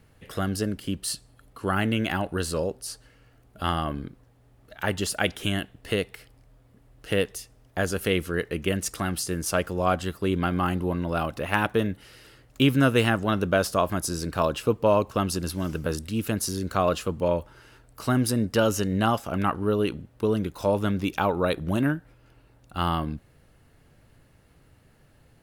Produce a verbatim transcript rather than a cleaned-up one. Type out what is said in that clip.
Clemson keeps grinding out results. Um, I just I can't pick Pitt as a favorite against Clemson. Psychologically, my mind won't allow it to happen. Even though they have one of the best offenses in college football, Clemson is one of the best defenses in college football. Clemson does enough. I'm not really willing to call them the outright winner. Um,